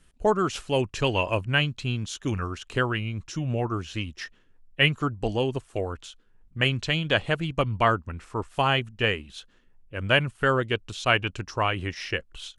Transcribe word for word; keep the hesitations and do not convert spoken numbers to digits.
Porter's flotilla of nineteen schooners carrying two mortars each, anchored below the forts, maintained a heavy bombardment for five days, and then Farragut decided to try his ships.